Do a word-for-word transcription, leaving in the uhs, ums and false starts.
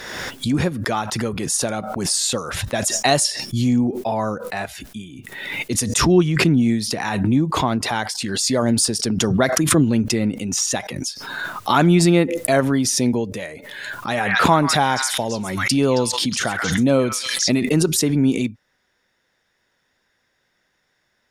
you have got to go get set up with Surf. That's S U R F E. It's a tool you can use to add new contacts to your C R M system directly from LinkedIn in seconds. I'm using it every single day. I add contacts, follow my deals, keep track of notes, and it ends up saving me a